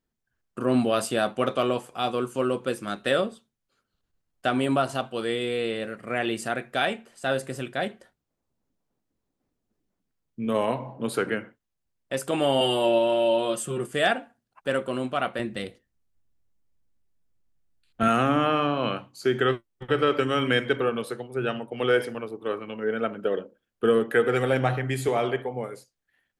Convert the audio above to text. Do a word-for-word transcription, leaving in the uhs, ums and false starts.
rumbo hacia Puerto Alof- Adolfo López Mateos. También vas a poder realizar kite. ¿Sabes qué es el kite? No, no sé qué. Es como surfear, pero con un parapente. Ah, sí, creo que lo tengo en mente, pero no sé cómo se llama, cómo le decimos nosotros, eso no me viene a la mente ahora. Pero creo que tengo la imagen visual de cómo es.